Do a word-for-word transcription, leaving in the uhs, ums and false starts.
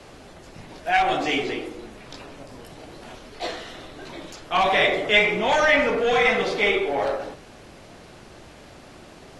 That one's easy. Okay, ignoring the boy and the skateboard.